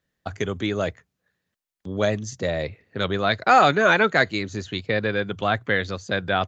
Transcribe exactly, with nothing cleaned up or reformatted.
it'll be like Wednesday, and I'll be like, oh no, I don't got games this weekend, and then the Black Bears will send out